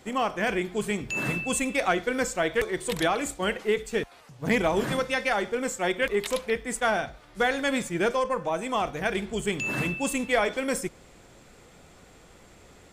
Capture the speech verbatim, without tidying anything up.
मारते हैं रिंकू सिंह। रिंकू सिंह के आईपीएल में स्ट्राइक रेट एक सौ बयालीस पॉइंट एक छह। वहीं राहुल तेवतिया के आईपीएल में स्ट्राइक रेट एक सौ तैंतीस का है। वेल्ड में भी सीधे तौर पर बाजी मारते हैं रिंकू सिंह। रिंकू सिंह के आईपीएल में